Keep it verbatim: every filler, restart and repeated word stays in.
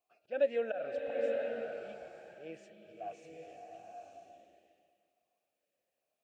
Ya me dieron la respuesta y es la siguiente.